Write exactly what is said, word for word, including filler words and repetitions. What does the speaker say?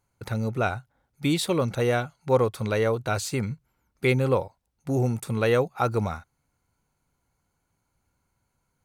थाङोब्ला बि सलन्थाइया बर थुनलाइयाव दासिम बेनोल बुहुम थुनलाइयाव आगोमा।